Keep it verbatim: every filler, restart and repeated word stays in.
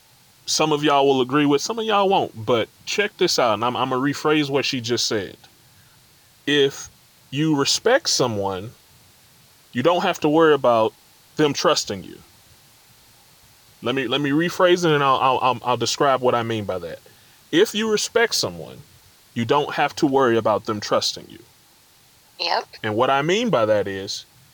some of y'all will agree with, some of y'all won't. But check this out, and I'm, I'm going to rephrase what she just said. If you respect someone, you don't have to worry about them trusting you. Let me let me rephrase it, and I'll, I'll, I'll describe what I mean by that. If you respect someone, you don't have to worry about them trusting you. Yep. And what I mean by that is,